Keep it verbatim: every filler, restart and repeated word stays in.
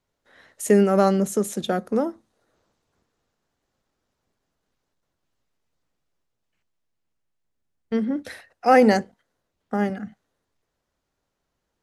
Senin aran nasıl sıcakla? Hı hı. Aynen. Aynen.